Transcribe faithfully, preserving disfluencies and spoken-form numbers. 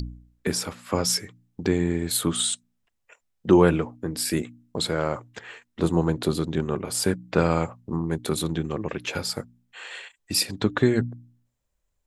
esa fase de sus duelo en sí. O sea, los momentos donde uno lo acepta, momentos donde uno lo rechaza. Y siento que